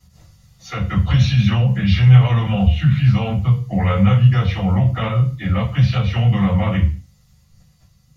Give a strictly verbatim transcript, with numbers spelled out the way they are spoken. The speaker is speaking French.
Cette précision est généralement suffisante pour la navigation locale et l'appréciation de la marée.